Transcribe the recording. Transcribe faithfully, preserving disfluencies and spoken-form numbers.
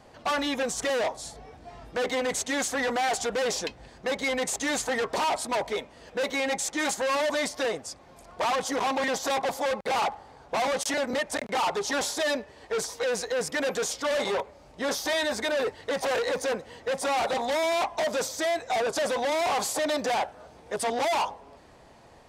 uneven scales, making an excuse for your masturbation, making an excuse for your pot smoking, making an excuse for all these things. Why don't you humble yourself before God? Why don't you admit to God that your sin is, is, is going to destroy you? Your sin is going to, it's a, it's an, it's a, the law of the sin, uh, it says the law of sin and death. It's a law.